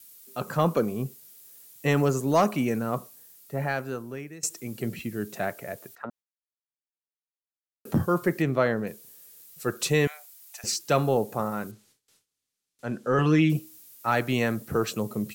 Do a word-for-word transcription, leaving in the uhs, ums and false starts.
a company and was lucky enough to have the latest in computer tech at the time. The perfect environment for Tim to stumble upon an early I B M personal computer.